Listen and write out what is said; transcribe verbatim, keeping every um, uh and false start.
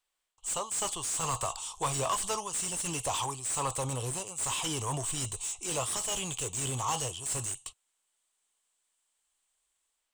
صلصة السلطة، وهي أفضل وسيلة لتحويل السلطة من غذاء صحي ومفيد إلى خطر كبير على جسدك.